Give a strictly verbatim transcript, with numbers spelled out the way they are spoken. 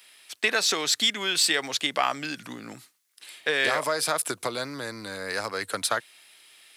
det, der så skidt ud, ser måske bare middelt ud nu. Jeg har faktisk haft et par lande, men jeg har været i kontakt